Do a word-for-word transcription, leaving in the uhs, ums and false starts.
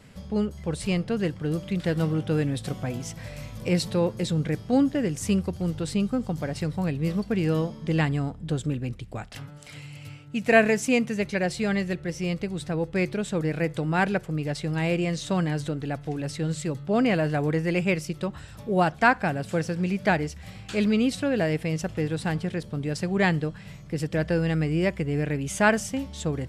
por ciento del Producto Interno Bruto de nuestro país. Esto es un repunte del cinco punto cinco en comparación con el mismo periodo del año dos mil veinticuatro. Y tras recientes declaraciones del presidente Gustavo Petro sobre retomar la fumigación aérea en zonas donde la población se opone a las labores del ejército o ataca a las fuerzas militares, el ministro de la Defensa, Pedro Sánchez, respondió asegurando que se trata de una medida que debe revisarse, sobre